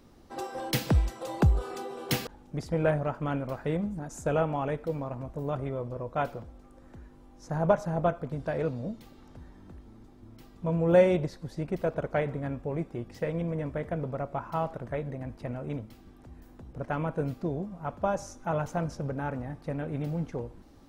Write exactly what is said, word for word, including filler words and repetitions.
Bismillahirrahmanirrahim. Assalamualaikum warahmatullahi wabarakatuh. Sahabat-sahabat pecinta ilmu, memulai diskusi kita terkait dengan politik, saya ingin menyampaikan beberapa hal terkait dengan channel ini. Pertama tentu, apa alasan sebenarnya channel ini muncul?